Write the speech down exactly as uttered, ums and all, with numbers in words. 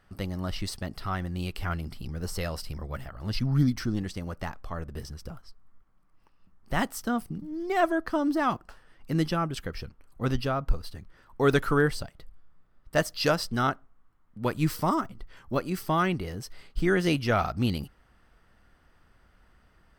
something unless you spent time in the accounting team or the sales team or whatever, unless you really truly understand what that part of the business does. That stuff never comes out in the job description or the job posting or the career site. That's just not what you find. What you find is, here is a job, meaning